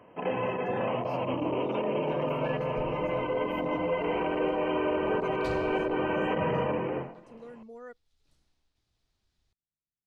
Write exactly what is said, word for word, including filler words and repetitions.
To learn more